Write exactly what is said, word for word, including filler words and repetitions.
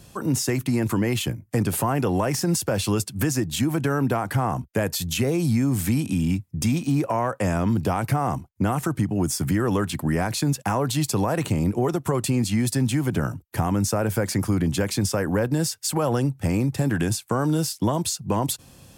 important safety information. And to find a licensed specialist, visit Juvederm dot com. That's J U V E D E R M dot com. Not for people with severe allergic reactions, allergies to lidocaine, or the proteins used in Juvederm. Common side effects include injection site redness, swelling, pain, tenderness, firmness, lumps, bumps,